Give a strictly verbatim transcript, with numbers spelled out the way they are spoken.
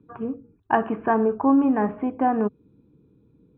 akisami kumi na sita